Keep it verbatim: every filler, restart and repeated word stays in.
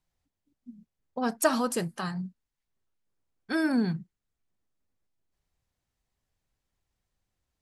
哇，这样好简单。嗯